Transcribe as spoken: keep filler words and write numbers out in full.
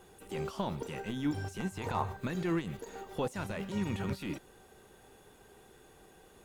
点 com 点 a u 闲斜杠 Mandarin 或下载应用程序